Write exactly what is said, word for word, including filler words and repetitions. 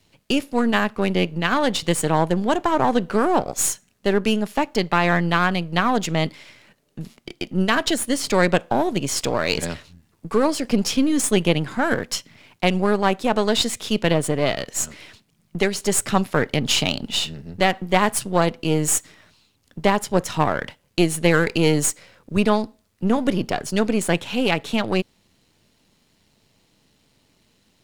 If we're not going to acknowledge this at all, then what about all the girls that are being affected by our non-acknowledgement? Not just this story, but all these stories. Yeah. Girls are continuously getting hurt, and we're like, yeah, but let's just keep it as it is. Yeah. There's discomfort in change. Mm-hmm. That that's what is, that's what's hard, is there is, we don't, nobody does. Nobody's like, hey, I can't wait